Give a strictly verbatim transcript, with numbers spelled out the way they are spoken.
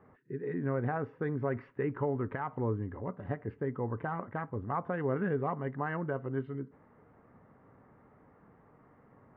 It, it, you know, it has things like stakeholder capitalism. You go, what the heck is stakeholder capitalism? I'll tell you what it is. I'll make my own definition. It's